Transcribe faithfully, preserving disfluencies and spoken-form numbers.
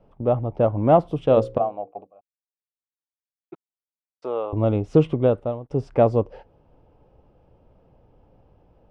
Ако бях на тяхно място, ще да справя много по-добре. Нали, също гледат армията и си казват: